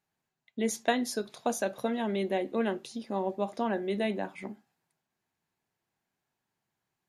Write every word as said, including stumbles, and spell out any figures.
L'Espagne s'octroie sa première médaille olympique en remportant la médaille d'argent.